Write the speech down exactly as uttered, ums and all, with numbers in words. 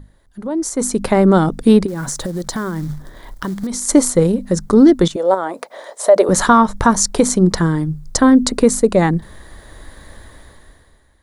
And when Sissy came up, Edie asked her the time, and Miss Sissy, as glib as you like, said it was half past kissing time, time to kiss again.